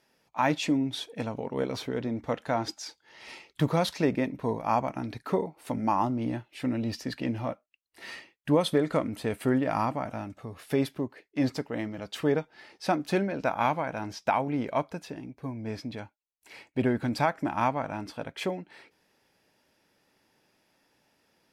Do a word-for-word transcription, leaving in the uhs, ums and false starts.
iTunes, eller hvor du ellers hører din podcast. Du kan også klikke ind på arbejderen punktum d k for meget mere journalistisk indhold. Du er også velkommen til at følge Arbejderen på Facebook, Instagram eller Twitter, samt tilmelde dig Arbejderens daglige opdatering på Messenger. Vil du i kontakt med Arbejderens redaktion,